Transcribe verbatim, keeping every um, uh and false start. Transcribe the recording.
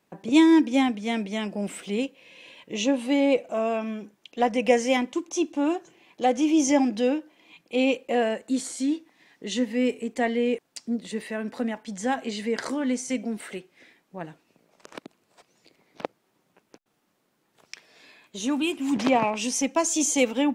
bien, bien, bien, bien gonflée. Je vais euh, la dégazer un tout petit peu, la diviser en deux. Et euh, ici, je vais étaler, je vais faire une première pizza et je vais relaisser gonfler. Voilà. J'ai oublié de vous dire, alors je ne sais pas si c'est vrai ou